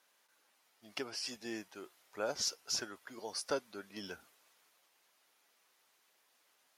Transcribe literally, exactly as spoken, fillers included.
D'une capacité de places, c'est le plus grand stade de l'île.